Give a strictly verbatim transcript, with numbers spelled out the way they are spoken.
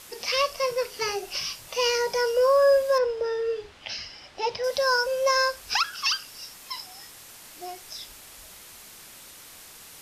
thái thân phật theo tâm mũi và mừng để thu đông lo.